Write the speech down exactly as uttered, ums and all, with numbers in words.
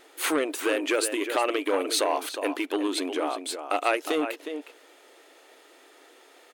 different than just the economy going soft and people losing jobs. I think